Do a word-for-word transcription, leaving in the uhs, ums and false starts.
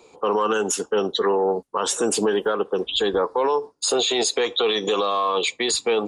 permanenți pentru asistență medicală pentru cei de acolo. Sunt și inspectorii de la șpiț